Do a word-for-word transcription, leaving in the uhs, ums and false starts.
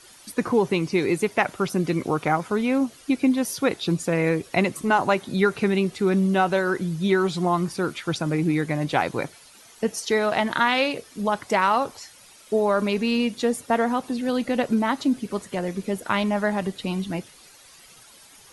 the cool thing too is if that person didn't work out for you, you can just switch and say, and it's not like you're committing to another years long search for somebody who you're going to jive with. It's true. And I lucked out, or maybe just BetterHelp is really good at matching people together because I never had to change my